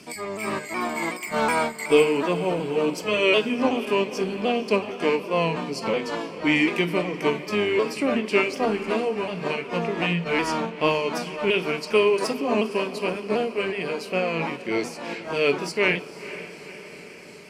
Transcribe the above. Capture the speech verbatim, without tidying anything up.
Though the horns may be often in the dark of longest nights, we give welcome to strangers like no one like wandering ways. Haunts, wizards, ghosts, and lost ones when their way has found you. Let the great